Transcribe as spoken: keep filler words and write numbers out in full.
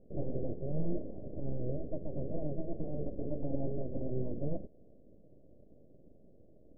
selanjutnya kita coba nanti kita akan ketemu dalam model-model